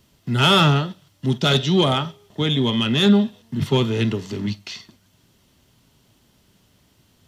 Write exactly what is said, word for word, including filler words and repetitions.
na mutajua kweli wa maneno before the end of the week.